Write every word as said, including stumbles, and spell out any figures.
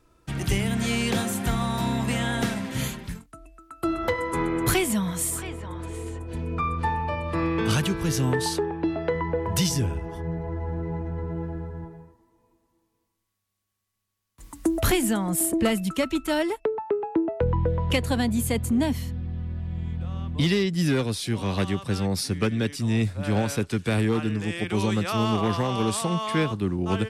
Le dernier instant vient. Présence. Radio Présence, dix heures. Présence, place du Capitole, quatre-vingt-dix-sept neuf. Il est dix heures sur Radio Présence. Bonne matinée. Durant cette période, nous vous proposons maintenant de nous rejoindre le sanctuaire de Lourdes